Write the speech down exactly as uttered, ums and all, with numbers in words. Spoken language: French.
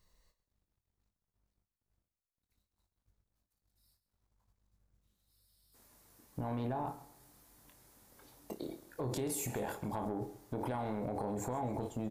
Non mais là, ok, super, bravo. Donc là, on, encore une fois, on continue